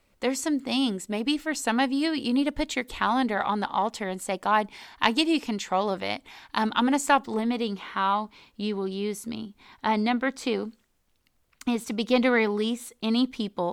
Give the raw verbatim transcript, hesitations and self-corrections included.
There's some things, maybe for some of you, you need to put your calendar on the altar and say, God, I give you control of it. Um, I'm going to stop limiting how you will use me. Uh, number two is to begin to release any people